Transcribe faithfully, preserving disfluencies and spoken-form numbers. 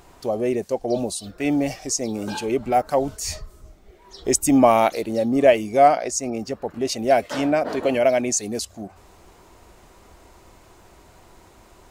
twabeire toko bomusumpime esengenjo ye blackout estima erinyamira iga esengenje population ya kina toikonyoranga ni ine school